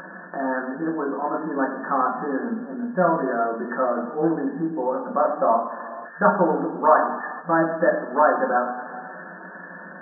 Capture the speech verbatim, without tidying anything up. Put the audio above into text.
And it was honestly like a cartoon in the Stelvio, because all these people at the bus stop shuffled right, sidestepped right about